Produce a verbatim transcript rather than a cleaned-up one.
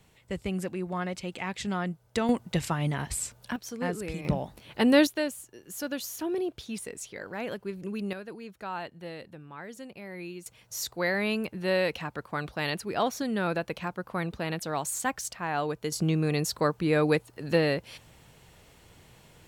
the things that we want to take action on don't define us. Absolutely. As people. And there's this, so there's so many pieces here, right? Like we we know that we've got the, the Mars and Aries squaring the Capricorn planets. We also know that the Capricorn planets are all sextile with this new moon in Scorpio, with the